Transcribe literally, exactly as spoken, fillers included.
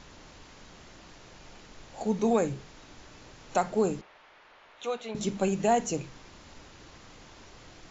Худой такой тетеньки поедатель.